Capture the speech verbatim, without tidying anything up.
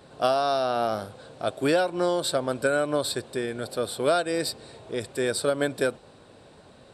a, a cuidarnos, a mantenernos este, en nuestros hogares, este, solamente a